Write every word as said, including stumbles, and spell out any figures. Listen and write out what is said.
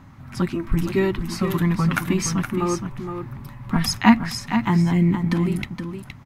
It's looking pretty good, so we're going to go into face select mode, press X, and then delete. delete.